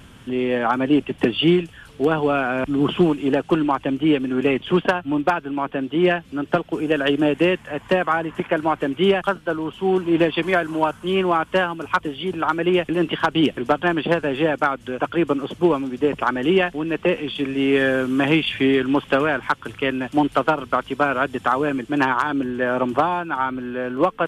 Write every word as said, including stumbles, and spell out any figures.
لعملية التسجيل، وهو الوصول إلى كل معتمدية من ولاية سوسة. من بعد المعتمدية ننطلق إلى العمادات التابعة لتلك المعتمدية قصد الوصول إلى جميع المواطنين وأعطاهم الحق تسجيل العملية الانتخابية. البرنامج هذا جاء بعد تقريبا أسبوع من بداية العملية، والنتائج اللي ما هيش في المستوى الحق اللي كان منتظر باعتبار عدة عوامل، منها عامل رمضان، عامل الوقت،